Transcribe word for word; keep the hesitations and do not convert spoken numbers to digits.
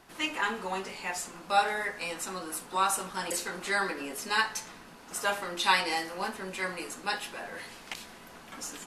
I think I'm going to have some butter and some of this blossom honey. It's from Germany. It's not the stuff from China, and the one from Germany is much better. This is